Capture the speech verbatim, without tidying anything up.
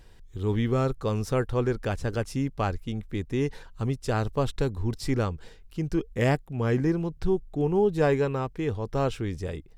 রবিবার কনসার্ট হলের কাছাকাছি পার্কিং পেতে আমি চারপাশটা ঘুরছিলাম, কিন্তু এক মাইলের মধ্যেও কোনও জায়গা না পেয়ে হতাশ হয়ে যাই।